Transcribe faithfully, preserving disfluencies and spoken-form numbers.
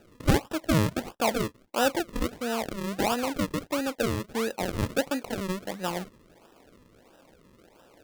This study further details environmental sustainability as a different techniques of life.